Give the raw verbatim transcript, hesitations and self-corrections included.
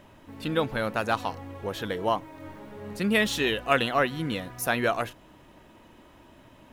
听众朋友大家好，我是雷旺，今天是二零二一年三月二十。